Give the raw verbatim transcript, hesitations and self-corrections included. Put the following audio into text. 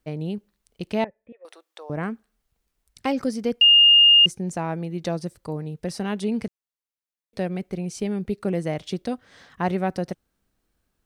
e che è attivo tuttora, è il cosiddetto Resistance Army di Joseph Kony, personaggio incredibile per mettere insieme un piccolo esercito arrivato a tre